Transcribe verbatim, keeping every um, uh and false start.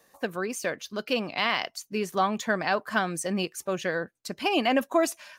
of research looking at these long-term outcomes and the exposure to pain. And of course,